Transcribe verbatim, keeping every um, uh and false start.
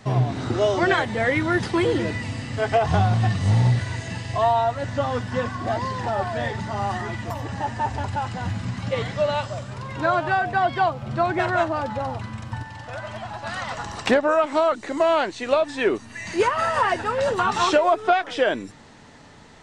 Oh, we're not dirty, we're clean. Oh, that's all gift. That's just a big hug. Yeah, you go that way. No, don't, don't, don't. Don't give her a hug, don't. Give her a hug, come on. She loves you. Yeah, don't you love her? Show affection.